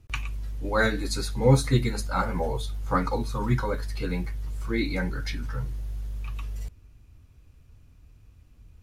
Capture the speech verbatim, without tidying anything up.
While this is mostly against animals, Frank also recollects killing three younger children.